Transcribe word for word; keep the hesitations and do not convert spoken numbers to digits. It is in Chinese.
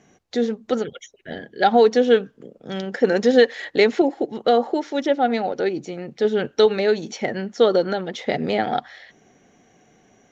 就是不怎么出门，然后就是嗯，可能就是连护护呃护肤这方面我都已经就是都没有以前做的那么全面了。